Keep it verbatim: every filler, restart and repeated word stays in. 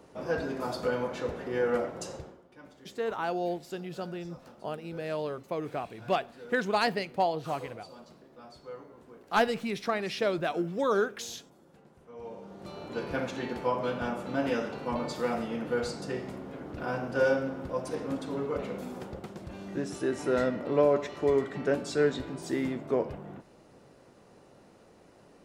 I've heard of the Glassbone workshop here at Instead, I will send you something on email or photocopy. But here's what I think Paul is talking about. I think he is trying to show that works for the chemistry department and for many other departments around the university. And um, I'll take you on a tour of the workshop. This is um, a large coiled condenser. As you can see, you've got